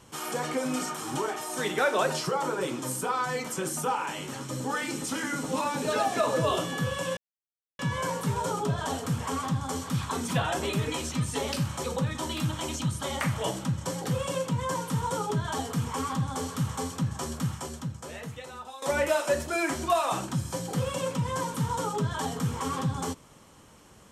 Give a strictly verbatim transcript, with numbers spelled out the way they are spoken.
Seconds, rest. Three to go, guys. Traveling side to side. Three, two, one, go! Go, come on. Let's get that heart rate up. Let's move. Come on.